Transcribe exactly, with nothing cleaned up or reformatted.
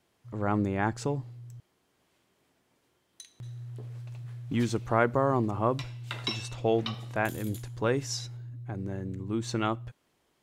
around the axle. Use a pry bar on the hub to just hold that into place and then loosen up